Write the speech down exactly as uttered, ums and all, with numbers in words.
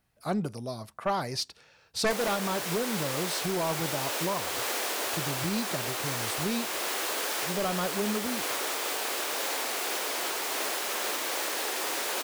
under the law of Christ, so that I might win those who are without law. To the weak I became as weak, so that I might win the weak.